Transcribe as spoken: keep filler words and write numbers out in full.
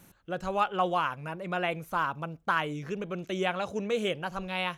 แล้วถ้าว่าระหว่างนั้นไอ้แมลงสาบมันไต่ขึ้นไปบนเตียงแล้วคุณไม่เห็นนะทำไงอะ